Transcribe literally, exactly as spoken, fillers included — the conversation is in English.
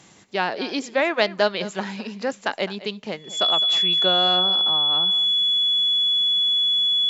Yeah, it is very random. It's like just uh, anything can sort of trigger uh